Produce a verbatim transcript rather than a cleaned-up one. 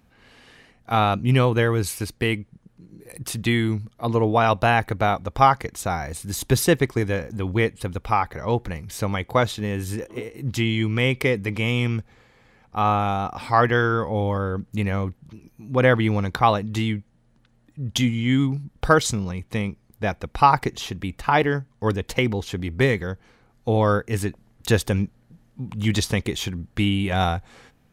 Um, you know, there was this big to-do a little while back about the pocket size, the, specifically the, the width of the pocket opening. So my question is, do you make it the game uh, harder, or, you know, whatever you want to call it? Do you do you personally think that the pocket should be tighter or the table should be bigger, or is it just a you just think it should be uh,